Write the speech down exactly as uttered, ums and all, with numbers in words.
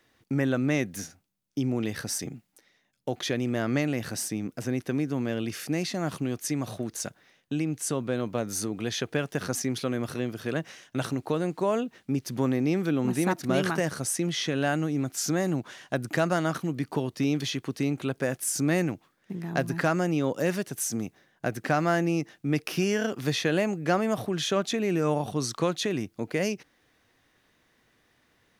מלמד אימון ליחסים, או כשאני מאמן ליחסים, אז אני תמיד אומר, לפני שאנחנו יוצאים החוצה, למצוא בן או בת זוג, לשפר את היחסים שלנו עם אחרים וכו', אנחנו קודם כל מתבוננים ולומדים את מערכת היחסים שלנו עם עצמנו, עד כמה אנחנו ביקורתיים ושיפוטיים כלפי עצמנו, עד כמה אני אוהב את עצמי, עד כמה אני מכיר ושלם גם עם החולשות שלי לאור החוזקות שלי, אוקיי?